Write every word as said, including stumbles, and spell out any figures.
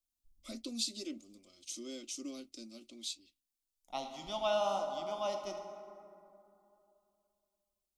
활동 시기를 묻는 거예요. 주에, 주로 할 때는 활동 시기. 아, 유명화, 유명화할 때